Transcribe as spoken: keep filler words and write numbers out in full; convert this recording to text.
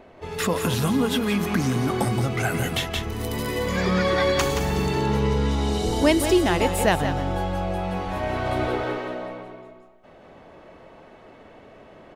For as long as we've been on the planet. Wednesday night at seven.